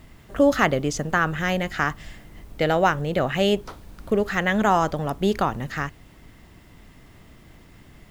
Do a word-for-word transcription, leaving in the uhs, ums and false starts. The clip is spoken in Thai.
ครู่ค่ะเดี๋ยวดิฉันตามให้นะคะเดี๋ยวระหว่างนี้เดี๋ยวให้คุณลูกค้านั่งรอตรงล็อบบี้ก่อนนะคะ